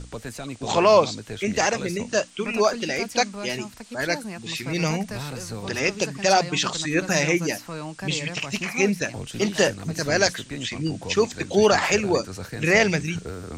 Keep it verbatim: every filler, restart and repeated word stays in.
potencjalnych وخلاص انت عارف ان انت طول الوقت لعيبتك يعني بقالك موسمين اهو لعيبتك بتلعب بشخصيتها هي مش بتكتيكك انت انت انت بقالك موسمين شفت كوره حلوه ريال مدريد